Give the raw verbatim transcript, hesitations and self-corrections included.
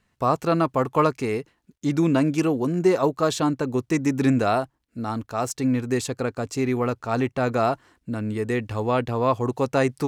ಪಾತ್ರನ ಪಡ್ಕೊಳಕ್ಕೆ ಇದು ನಂಗಿರೋ ಒಂದೇ ಅವ್ಕಾಶ ಅಂತ ಗೊತ್ತಿದ್ದಿದ್ರಿಂದ ನಾನ್ ಕಾಸ್ಟಿಂಗ್ ನಿರ್ದೇಶಕ್ರ ಕಚೇರಿ ಒಳಗ್ ಕಾಲಿಟ್ಟಾಗ ನನ್ ಎದೆ ಢವಢವ ಹೊಡ್ಕೊತಾ ಇತ್ತು.